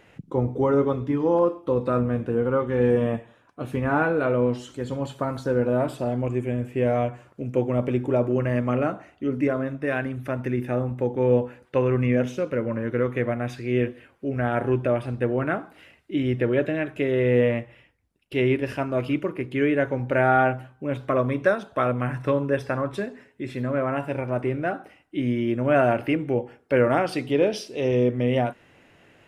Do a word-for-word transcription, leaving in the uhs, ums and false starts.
Concuerdo contigo totalmente. Yo creo que al final, a los que somos fans de verdad, sabemos diferenciar un poco una película buena de mala y últimamente han infantilizado un poco todo el universo, pero bueno, yo creo que van a seguir una ruta bastante buena y te voy a tener que, que ir dejando aquí porque quiero ir a comprar unas palomitas para el maratón de esta noche y si no me van a cerrar la tienda y no me va a dar tiempo. Pero nada, si quieres, eh, me voy a